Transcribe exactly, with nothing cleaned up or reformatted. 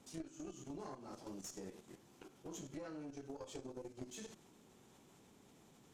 diyorsunuz, bunu anlatmanız gerekiyor. Onun için bir an önce bu aşamaları geçip